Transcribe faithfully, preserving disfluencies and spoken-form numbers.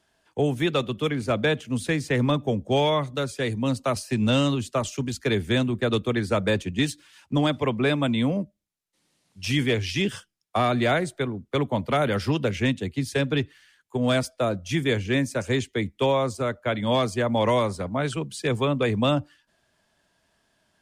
Ouvida a doutora Elizabeth, não sei se a irmã concorda, se a irmã está assinando, está subscrevendo o que a doutora Elizabeth diz. Não é problema nenhum divergir. Aliás, pelo, pelo contrário, ajuda a gente aqui sempre com esta divergência respeitosa, carinhosa e amorosa, mas observando a irmã